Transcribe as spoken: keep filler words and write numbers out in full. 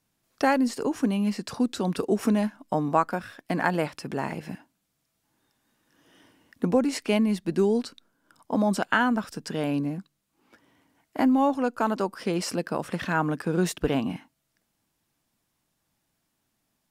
Tijdens de oefening is het goed om te oefenen om wakker en alert te blijven. De bodyscan is bedoeld om onze aandacht te trainen en mogelijk kan het ook geestelijke of lichamelijke rust brengen.